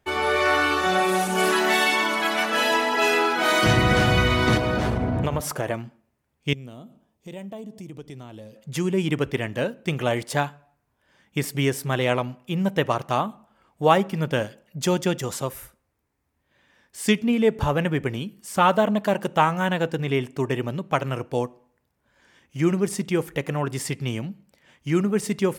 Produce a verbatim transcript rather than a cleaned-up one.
നമസ്കാരം. ഇന്ന് രണ്ടായിരത്തി ഇരുപത്തിനാല് ജൂലൈ ഇരുപത്തിരണ്ട് തിങ്കളാഴ്ച. എസ് ബി എസ് മലയാളം ഇന്നത്തെ വാർത്ത വായിക്കുന്നത് ജോജോ ജോസഫ്. സിഡ്നിയിലെ ഭവന വിപണി സാധാരണക്കാർക്ക് താങ്ങാനാകാത്ത നിലയിൽ തുടരുമെന്ന് പഠന report. University of technology സിഡ്നിയും university of